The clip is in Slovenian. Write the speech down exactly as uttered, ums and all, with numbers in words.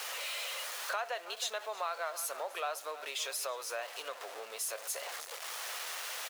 Kadar nič ne pomaga, samo glasba obriše solze in opogumi srce.